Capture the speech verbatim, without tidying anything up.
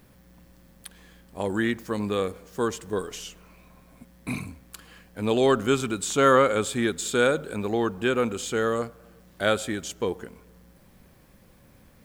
I'll read from the first verse. And the Lord visited Sarah as he had said, and the Lord did unto Sarah as he had spoken.